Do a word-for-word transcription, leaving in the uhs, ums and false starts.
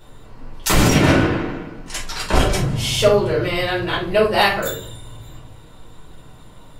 Shoulder, man. I, I know that hurt.